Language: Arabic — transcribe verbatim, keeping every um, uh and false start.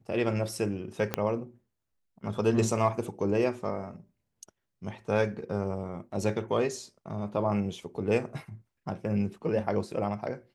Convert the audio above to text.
تقريبا نفس الفكرة برضه. أنا فاضل لي مم. سنة واحدة في الكلية، فمحتاج آه، أذاكر كويس. آه، طبعا مش في الكلية عارفين إن في الكلية حاجة وسوق العمل حاجة.